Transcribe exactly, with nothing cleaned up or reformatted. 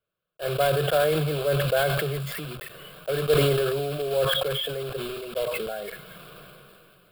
And by the time he went back to his seat, everybody in the room was questioning the meaning of life.